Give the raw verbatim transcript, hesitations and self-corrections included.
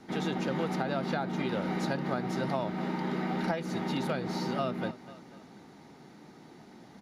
就是全部材料下去了，成团之后，开始计算十二分。